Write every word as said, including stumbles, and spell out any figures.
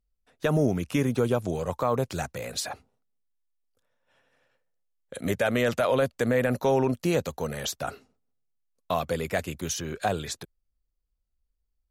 ja muumikirjoja vuorokaudet läpeensä. Mitä mieltä olette meidän koulun tietokoneesta? Aapeli Käki kysyy ällisty.